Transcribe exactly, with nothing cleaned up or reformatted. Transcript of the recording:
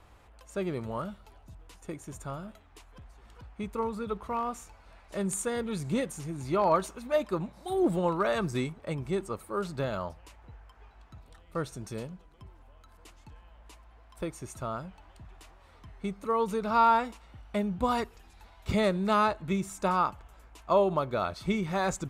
Second and one. Takes his time. He throws it across, and Sanders gets his yards. Let's make a move on Ramsey and gets a first down. First and ten. Takes his time. He throws it high, and but cannot be stopped. Oh my gosh, he has to